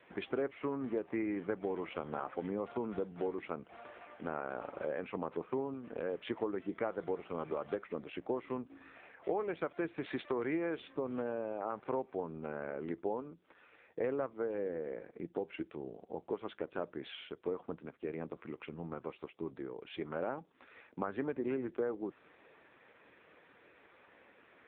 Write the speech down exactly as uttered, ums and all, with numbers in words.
επιστρέψουν, γιατί δεν μπορούσαν να αφομοιωθούν, δεν μπορούσαν να ενσωματωθούν, ψυχολογικά δεν μπορούσαν να το αντέξουν, να το σηκώσουν. Όλες αυτές τις ιστορίες των ανθρώπων λοιπόν έλαβε υπόψη του ο Κώστας Κατσάπης, που έχουμε την ευκαιρία να το φιλοξενούμε εδώ στο στούντιο σήμερα, μαζί με τη Λίλη Πέγου.